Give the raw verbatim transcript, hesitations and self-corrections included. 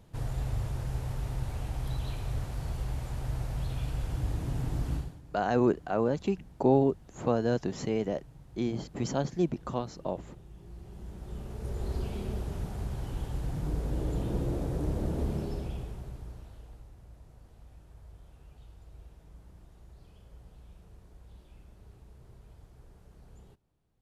But I would I would actually go further to say that it is precisely because of